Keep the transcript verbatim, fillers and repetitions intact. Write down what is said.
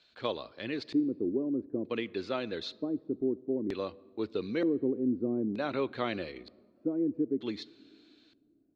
Cullah and his team at the Wellness Company designed their spike support formula with the miracle enzyme nattokinase, scientifically